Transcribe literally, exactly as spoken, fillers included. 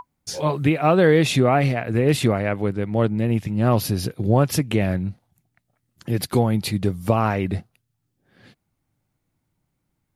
Well, the other issue I have, the issue I have with it more than anything else is, once again, it's going to divide